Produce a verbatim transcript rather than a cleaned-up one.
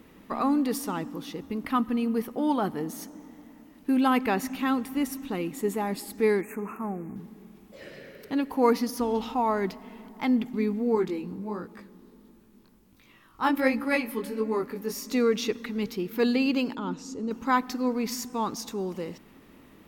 our own discipleship in company with all others who, like us, count this place as our spiritual home. And of course, it's all hard and rewarding work. I'm very grateful to the work of the Stewardship Committee for leading us in the practical response to all this.